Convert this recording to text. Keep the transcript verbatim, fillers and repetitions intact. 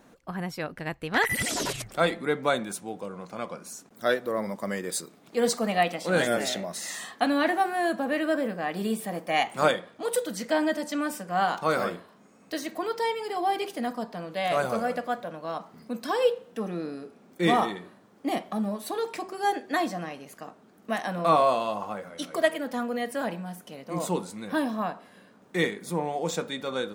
お話を伺っています。はい、グレープバインです。ボーカルの田中です。はい、ドラムの亀井です。よろしくお願いいたします。お願いします。あのアルバムバベルバベルがリリースされて、はい、もうちょっと時間が経ちますが、はいはい、私このタイミングでお会いできてなかったので、はいはいはい、伺いたかったのが、タイトルは、ええね、あのその曲がないじゃないですか。まああのあ、はいはいはい、いっこだけの単語のやつはありますけれど、そうですね、はいはい、ええ、そのおっしゃっていただいた